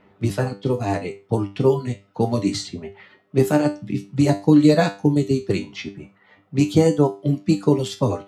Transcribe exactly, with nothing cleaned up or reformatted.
vi farà trovare poltrone comodissime, vi, farà, vi, vi accoglierà come dei principi. Vi chiedo un piccolo sforzo.